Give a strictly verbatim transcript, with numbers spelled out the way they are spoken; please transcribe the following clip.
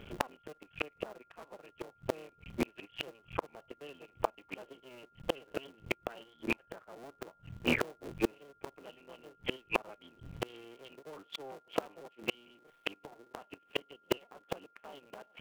and said the threat are recovered of musicians from Matebele, particularly raised by Madahawodo, popularly known as Dave Marabini, and also some of the people who participated there actually claimed that